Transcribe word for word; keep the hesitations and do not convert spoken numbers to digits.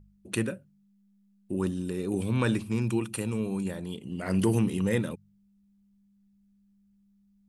وكده. وال- وهما الاتنين دول كانوا يعني عندهم ايمان او